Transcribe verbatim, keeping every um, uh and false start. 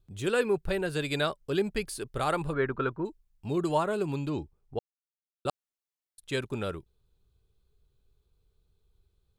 July ముప్పైన జరిగిన Olympics ప్రారంభ వేడుకలకు మూడు వారాల ముందు వారు లాస్ ఏంజెల్స్ చేరుకున్నారు.